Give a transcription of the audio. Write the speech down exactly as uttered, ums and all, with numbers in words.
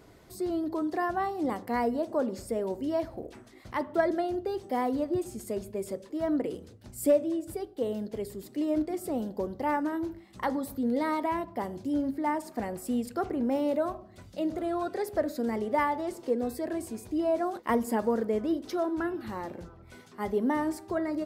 Se encontraba en la calle Coliseo Viejo, actualmente calle dieciséis de septiembre. Se dice que entre sus clientes se encontraban Agustín Lara, Cantinflas, Francisco primero, entre otras personalidades que no se resistieron al sabor de dicho manjar. Además, con la